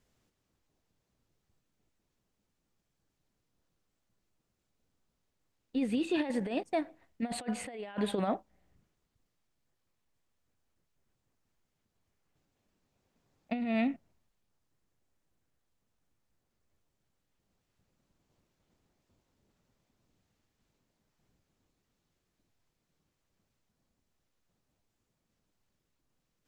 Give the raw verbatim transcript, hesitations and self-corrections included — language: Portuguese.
Existe residência? Não é só de seriado isso não? Uhum.